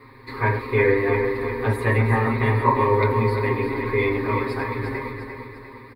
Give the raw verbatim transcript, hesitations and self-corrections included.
criteria of setting down a handful of revenue spending and creating oversight.